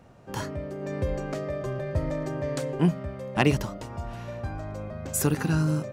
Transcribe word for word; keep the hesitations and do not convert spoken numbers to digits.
うん、ありがとう。それから